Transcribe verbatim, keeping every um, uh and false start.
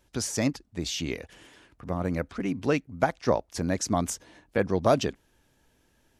percent this year, providing a pretty bleak backdrop to next month's federal budget.